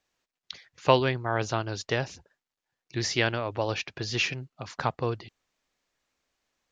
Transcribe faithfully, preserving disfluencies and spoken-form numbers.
Following Maranzano's death, Luciano abolished the position of "capo di"